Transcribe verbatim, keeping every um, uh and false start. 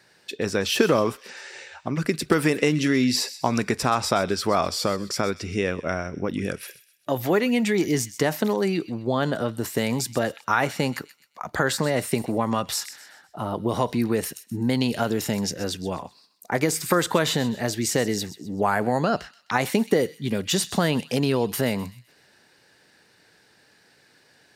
as I should have. I'm looking to prevent injuries on the guitar side as well. So I'm excited to hear uh, what you have. Avoiding injury is definitely one of the things, but I think personally, I think warm-ups uh, will help you with many other things as well. I guess the first question, as we said, is why warm up? I think that, you know, just playing any old thing